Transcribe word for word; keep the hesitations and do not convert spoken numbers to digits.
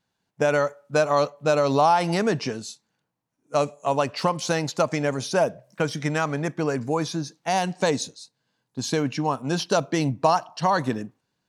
that are that are that are lying images of, of like Trump saying stuff he never said, because you can now manipulate voices and faces to say what you want. And this stuff being bot targeted